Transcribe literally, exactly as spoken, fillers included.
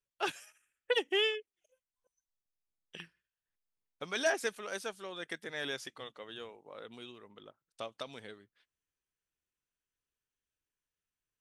En verdad, ese flow, ese flow de que tiene él así con el cabello es muy duro, en verdad. Está, está muy heavy.